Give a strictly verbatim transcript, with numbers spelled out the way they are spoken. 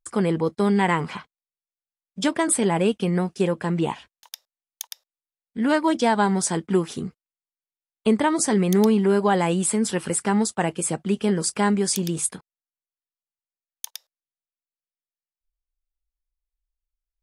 con el botón naranja. Yo cancelaré que no quiero cambiar. Luego ya vamos al plugin. Entramos al menú y luego a la iSense refrescamos para que se apliquen los cambios y listo.